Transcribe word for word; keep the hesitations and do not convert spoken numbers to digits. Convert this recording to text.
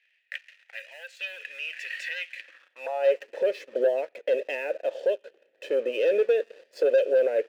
I also need to take my push block and add a hook to the end of it so that when I